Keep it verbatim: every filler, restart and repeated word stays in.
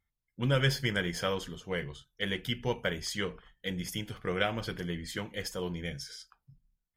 Una vez finalizados los juegos, el equipo apareció en distintos programas de televisión estadounidenses.